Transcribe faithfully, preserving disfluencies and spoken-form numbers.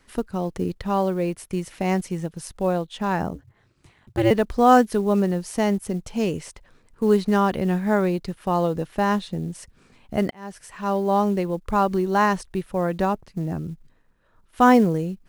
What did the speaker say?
difficulty tolerates these fancies of a spoiled child, but it applauds a woman of sense and taste who is not in a hurry to follow the fashions, and asks how long they will probably last before adopting them. Finally,